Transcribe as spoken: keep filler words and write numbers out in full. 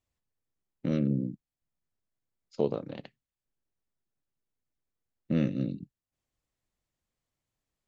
うん。そうだね。うんうん。